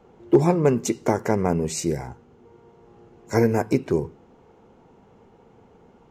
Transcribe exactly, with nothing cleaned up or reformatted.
Tuhan menciptakan manusia. Karena itu,